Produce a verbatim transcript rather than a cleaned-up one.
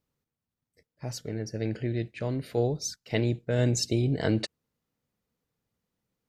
Past winners have included John Force, Kenny Bernstein and